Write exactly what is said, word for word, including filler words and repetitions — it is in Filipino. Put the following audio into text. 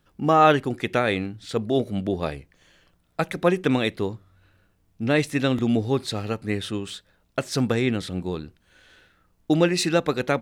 maaari kong kitain sa buong kong buhay. At kapalit ng mga ito, nais nilang lumuhod sa harap ni Jesus at sambahin ang sanggol. Umalis sila pagkatapos